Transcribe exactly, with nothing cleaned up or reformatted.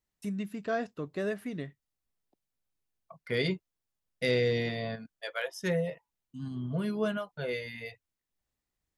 significa esto? ¿Qué define? Ok. Eh, me parece muy bueno que